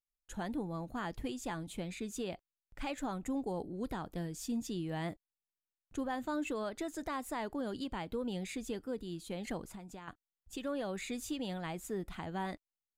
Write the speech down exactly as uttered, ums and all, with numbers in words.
传统文化推向全世界，开创中国舞蹈的新纪元。主办方说，这次大赛共有一百多名世界各地选手参加，其中有十七名来自台湾。